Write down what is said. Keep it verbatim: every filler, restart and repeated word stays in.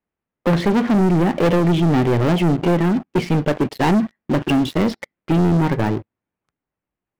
La seva família era originària de la Jonquera i simpatitzant de Francesc Pi i Margall.